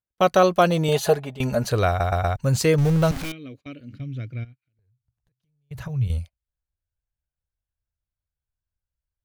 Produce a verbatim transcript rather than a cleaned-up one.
पातालपानीनि सोरगिदिं ओनसोला मोनसे मुंदांखा लावखार ओंखाम जाग्रा आरो ट्रेकिंनि थावनि।